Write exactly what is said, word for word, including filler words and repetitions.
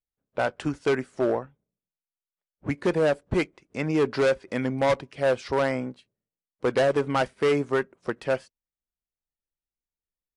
two thirty-four. We could have picked any address in the multicast range, but that is my favorite for testing.